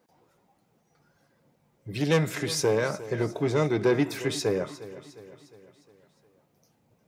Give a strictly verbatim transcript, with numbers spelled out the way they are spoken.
Wilhelm Flüsser est le cousin de David Flusser.